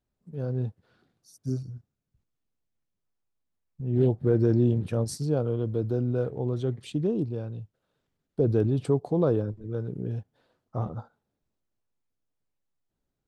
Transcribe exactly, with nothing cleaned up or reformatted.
Yani siz yok, bedeli imkansız yani, öyle bedelle olacak bir şey değil yani. Bedeli çok kolay yani. Ben, e, a-